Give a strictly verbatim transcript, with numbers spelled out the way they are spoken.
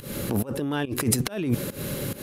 в этой маленькой детали